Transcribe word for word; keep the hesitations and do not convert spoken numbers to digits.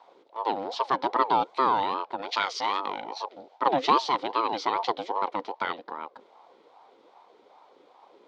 Se fate prodotto e cominciasse, producesse, finché venisse lanciato sul mercato italico, ecco.